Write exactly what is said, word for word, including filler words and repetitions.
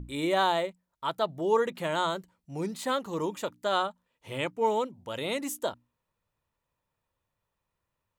ए. आय. आतां बोर्ड खेळांत मनशांक हरोवंक शकता हें पळोवन बरें दिसता.